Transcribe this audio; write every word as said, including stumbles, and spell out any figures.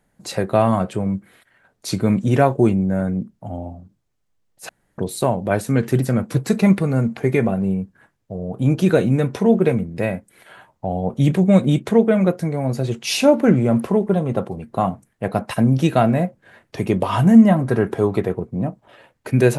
제가 좀 지금 일하고 있는 어, 로서 말씀을 드리자면 부트캠프는 되게 많이 어, 인기가 있는 프로그램인데 어, 이 부분, 이 프로그램 같은 경우는 사실 취업을 위한 프로그램이다 보니까 약간 단기간에 되게 많은 양들을 배우게 되거든요. 근데